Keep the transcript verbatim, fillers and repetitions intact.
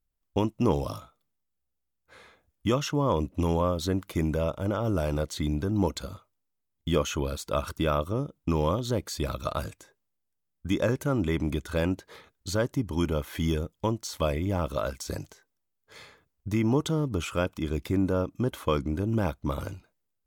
und Noah. Joshua und Noah sind Kinder einer alleinerziehenden Mutter. Joshua ist acht Jahre, Noah sechs Jahre alt. Die Eltern leben getrennt, seit die Brüder vier und zwei Jahre alt sind. Die Mutter beschreibt ihre Kinder mit folgenden Merkmalen: